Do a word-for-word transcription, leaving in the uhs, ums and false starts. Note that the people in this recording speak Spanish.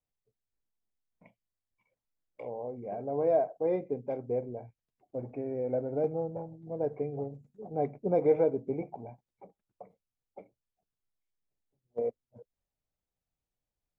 Oh, ya, la voy a, voy a intentar verla, porque la verdad no, no, no la tengo. Una, una guerra de película. Eh,